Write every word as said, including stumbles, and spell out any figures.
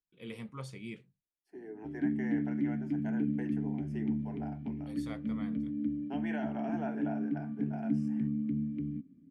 el ejemplo a seguir. Sí, uno tiene que prácticamente sacar el pecho, como decimos, por la, por la... Exactamente. No, mira, hablabas de la, de la, de la, de las,